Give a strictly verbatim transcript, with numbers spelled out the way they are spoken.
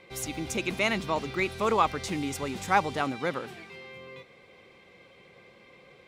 so you can take advantage of all the great photo opportunities while you travel down the river.